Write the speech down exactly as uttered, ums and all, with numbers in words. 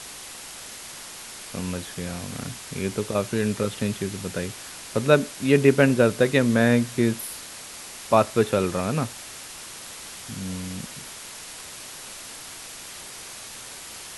समझ गया मैं। ये तो काफ़ी इंटरेस्टिंग चीज़ बताई। मतलब ये डिपेंड करता है कि मैं किस पाथ पे चल रहा है ना। हम्म,